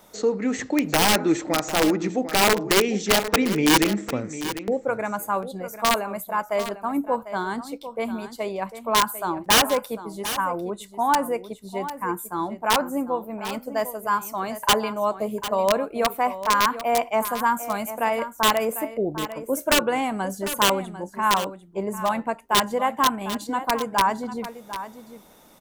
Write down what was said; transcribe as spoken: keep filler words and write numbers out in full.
sobre os cuidados com a saúde bucal desde a primeira infância. O programa Saúde na Escola é uma estratégia tão importante que permite aí a articulação das equipes de saúde com as equipes de educação para o desenvolvimento dessas ações ali no território e ofertar é, essas ações pra, para esse público. Os problemas de saúde bucal, eles vão impactar diretamente na qualidade de